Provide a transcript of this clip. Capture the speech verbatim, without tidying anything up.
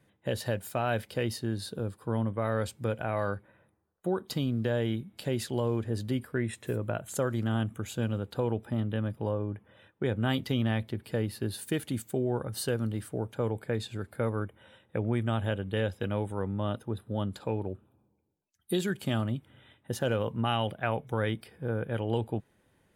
has had five cases of coronavirus, but our fourteen-day case load has decreased to about thirty-nine percent of the total pandemic load. We have nineteen active cases, fifty-four of seventy-four total cases recovered, and we've not had a death in over a month with one total. Izard County has had a mild outbreak uh, at a local